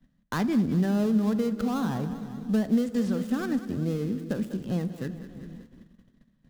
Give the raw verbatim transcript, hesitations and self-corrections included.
I didn't know, nor did Clyde, but Missus O'Shaughnessy knew, so she answered,